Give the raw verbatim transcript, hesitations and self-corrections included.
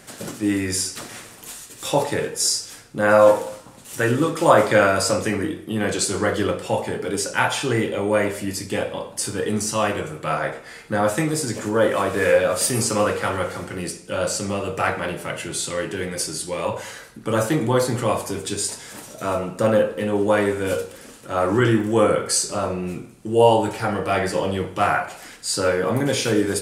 these pockets. Now, they look like uh, something that, you know, just a regular pocket, but it's actually a way for you to get to the inside of the bag. Now, I think this is a great idea. I've seen some other camera companies, uh, some other bag manufacturers, sorry, doing this as well. But I think Wotancraft have just um, done it in a way that uh, really works um, while the camera bag is on your back. So I'm going to show you this